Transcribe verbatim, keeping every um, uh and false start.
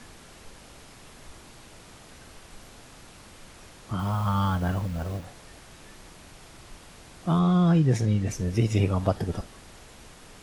あー、なるほど、なるほど。あー、いいですね、いいですね。ぜひぜひ頑張ってください。